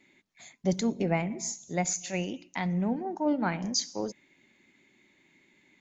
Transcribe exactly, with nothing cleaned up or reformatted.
The two events, less trade and no more gold mines, forced